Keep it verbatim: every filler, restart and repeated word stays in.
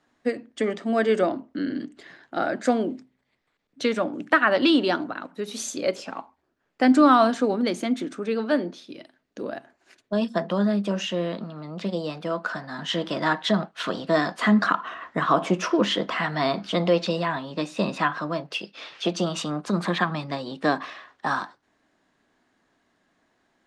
对，就是通过这种，嗯，呃，重这种大的力量吧，我就去协调。但重要的是我们得先指出这个问题，对。所以很多的就是你们这个研究可能是给到政府一个参考，然后去促使他们针对这样一个现象和问题去进行政策上面的一个呃